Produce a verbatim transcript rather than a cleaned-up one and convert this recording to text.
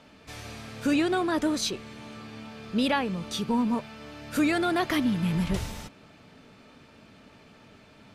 冬の魔導士、未来も希望も冬の中に眠る。